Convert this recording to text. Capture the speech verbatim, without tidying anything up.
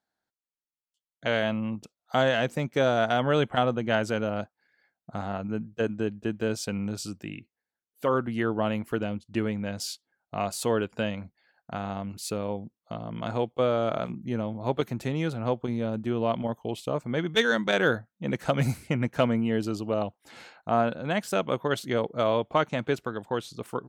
And I, I think uh, I'm really proud of the guys that uh, uh, that, that, that did this, and this is the third year running for them doing this uh, sort of thing. Um, so um, I hope uh, you know, I hope it continues, and hope we uh, do a lot more cool stuff, and maybe bigger and better in the coming in the coming years as well. Uh, next up, of course, you know, uh, PodCamp Pittsburgh, of course, is the fir-